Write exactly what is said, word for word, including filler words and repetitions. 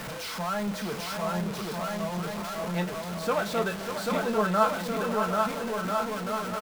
trying to trying to trying to and so much so that some people who are not people who are not people who are not